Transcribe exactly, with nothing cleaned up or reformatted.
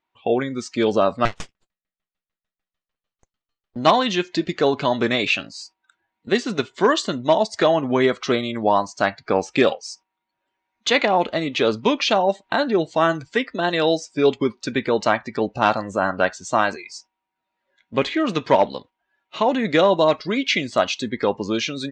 holding the skills I've mastered. Knowledge of typical combinations. This is the first and most common way of training one's technical skills. Check out any chess bookshelf and you'll find thick manuals filled with typical tactical patterns and exercises. But here's the problem. How do you go about reaching such typical positions in